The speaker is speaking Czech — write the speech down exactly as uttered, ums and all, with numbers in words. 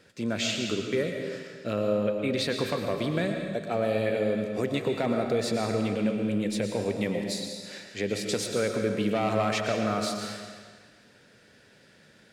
V té naší grupě, uh, i když se jako fakt bavíme, tak ale uh, hodně koukáme na to, jestli náhodou někdo neumí něco jako hodně moc. Že dost často jakoby bývá hláška u nás,